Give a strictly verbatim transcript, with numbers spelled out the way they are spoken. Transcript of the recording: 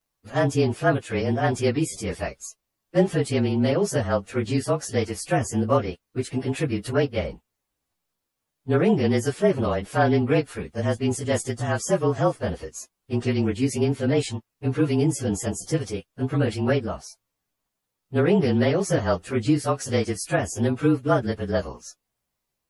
Anti-inflammatory and anti-obesity effects. Benfotiamine may also help to reduce oxidative stress in the body, which can contribute to weight gain. Naringan is a flavonoid found in grapefruit that has been suggested to have several health benefits, including reducing inflammation, improving insulin sensitivity, and promoting weight loss. Naringan may also help to reduce oxidative stress and improve blood lipid levels.